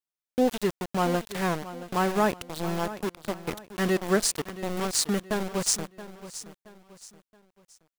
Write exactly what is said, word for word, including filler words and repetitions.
caught it with my left hand. My right was in my coat pocket, and it rested in my Smith and Wesson.